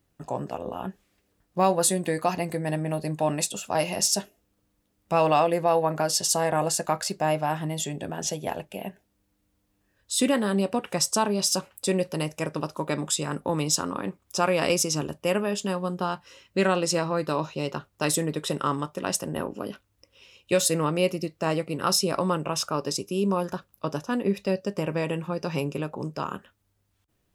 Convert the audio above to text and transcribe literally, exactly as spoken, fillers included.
kontollaan. Vauva syntyi kahdenkymmenen minuutin ponnistusvaiheessa. Paula oli vauvan kanssa sairaalassa kaksi päivää hänen syntymänsä jälkeen. Sydänääniä podcast-sarjassa synnyttäneet kertovat kokemuksiaan omin sanoin. Sarja ei sisällä terveysneuvontaa, virallisia hoito-ohjeita tai synnytyksen ammattilaisten neuvoja. Jos sinua mietityttää jokin asia oman raskautesi tiimoilta, otathan yhteyttä terveydenhoitohenkilökuntaan.